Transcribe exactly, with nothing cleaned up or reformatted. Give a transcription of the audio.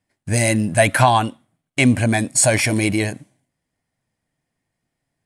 then they can't implement social media